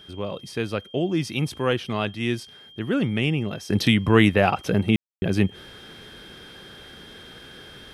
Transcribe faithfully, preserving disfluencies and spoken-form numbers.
as well. He says, like, all these inspirational ideas, they're really meaningless until you breathe out. And he, as in,